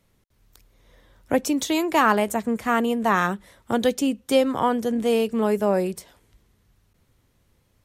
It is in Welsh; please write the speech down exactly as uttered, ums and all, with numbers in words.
Roedd ti'n trio'n galed ac yn canu'n dda, ond doedd ti dim ond yn ddeg mlwydd oed.